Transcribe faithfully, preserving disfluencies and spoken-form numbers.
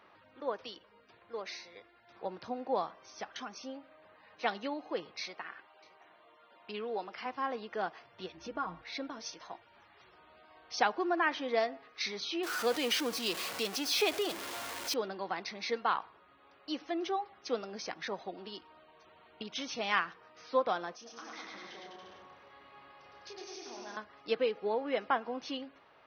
落地落实，我们通过小创新让优惠直达。比如我们开发了一个点击报申报系统，小规模纳税人只需核对数据，点击确定就能够完成申报，一分钟就能够享受红利，比之前呀缩短了近二十分钟。这个系统呢也被国务院办公厅